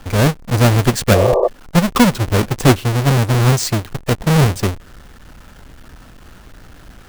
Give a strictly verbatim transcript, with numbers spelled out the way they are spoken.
Okay, as I have explained, I would contemplate the taking of another man's seat with equanimity.